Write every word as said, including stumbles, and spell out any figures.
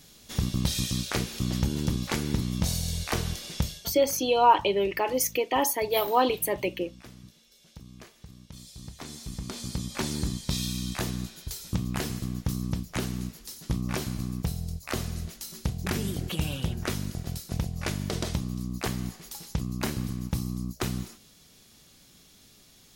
Negoziazioa edo elkarrizketa zailagoa litzateke.